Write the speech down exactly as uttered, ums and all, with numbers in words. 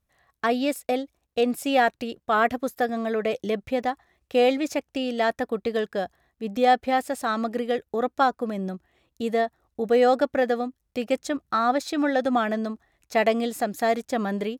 ISL, എൻ.സി.ആർ.ടി പാഠപുസ്തകങ്ങളുടെ ലഭ്യത കേൾവിശക്തിയില്ലാത്ത കുട്ടികൾക്ക് വിദ്യാഭ്യാസ സാമഗ്രികൾ ഉറപ്പാക്കുമെന്നും ഇത് ഉപയോഗപ്രദവും തികച്ചും ആവശ്യമുള്ളതുമാണെന്നും ചടങ്ങിൽ സംസാരിച്ച മന്ത്രി